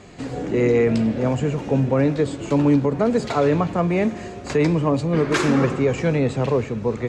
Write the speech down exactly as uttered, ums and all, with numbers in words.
Eh, digamos, esos componentes son muy importantes. Además también seguimos avanzando en lo que es en investigación y desarrollo, porque